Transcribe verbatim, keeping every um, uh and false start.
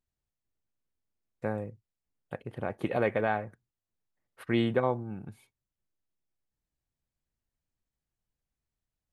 ใช่รักอิสระคิดอะไรก็ได้ฟรีดอม